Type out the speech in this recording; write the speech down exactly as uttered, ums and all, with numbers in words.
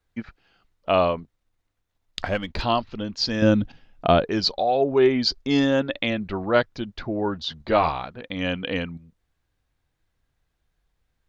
um, having confidence in, uh, is always in and directed towards God. And and